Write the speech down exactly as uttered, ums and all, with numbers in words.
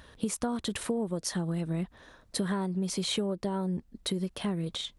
He started forwards, however, to hand Missus Shaw down to the carriage.